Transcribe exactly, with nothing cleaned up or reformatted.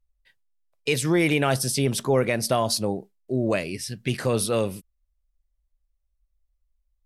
it's really nice to see him score against Arsenal always because of